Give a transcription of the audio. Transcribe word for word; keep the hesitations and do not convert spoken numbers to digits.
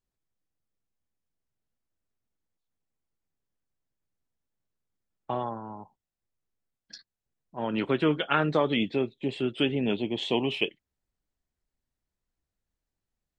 哦哦，你会就按照你这就是最近的这个收入水